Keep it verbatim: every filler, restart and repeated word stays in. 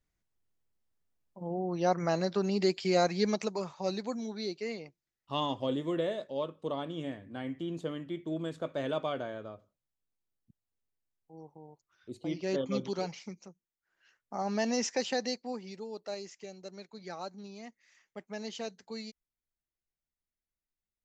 ओ यार, मैंने तो नहीं देखी यार ये। मतलब हॉलीवुड मूवी है क्या ये? हाँ, हॉलीवुड है और पुरानी है। नाइनटीन सेवेंटी टू में इसका पहला पार्ट आया था। ओहो। इसकी भाई क्या इतनी ट्रेलॉजी है। पुरानी तो। हाँ, मैंने इसका शायद एक वो हीरो होता है इसके अंदर, मेरे को याद नहीं है। बट मैंने शायद कोई